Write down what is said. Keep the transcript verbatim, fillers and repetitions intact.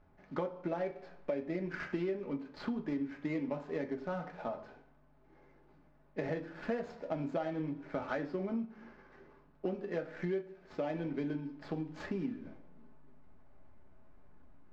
Gott bleibt bei dem stehen und zu dem stehen, was er gesagt hat. Er hält fest an seinen Verheißungen und er führt seinen Willen zum Ziel.